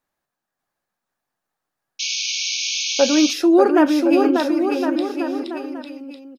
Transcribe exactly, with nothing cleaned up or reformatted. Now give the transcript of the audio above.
Rydw i'n siŵr na bydd hi'n